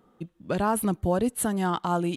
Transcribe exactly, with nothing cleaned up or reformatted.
razna poricanja, ali